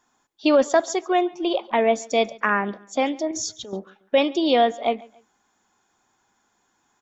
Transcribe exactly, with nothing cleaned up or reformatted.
He was subsequently arrested and sentenced to twenty years